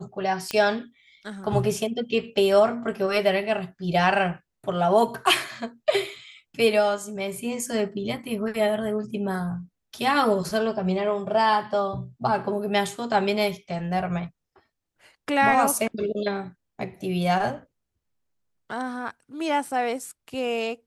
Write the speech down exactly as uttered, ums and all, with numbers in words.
musculación, Ajá. como que siento que peor porque voy a tener que respirar por la boca. Pero si me decís eso de pilates, voy a ver de última, ¿qué hago? Solo caminar un rato. Va, como que me ayuda también a distenderme. ¿Vos Claro, hacés alguna actividad? ajá. Mira, ¿sabes qué?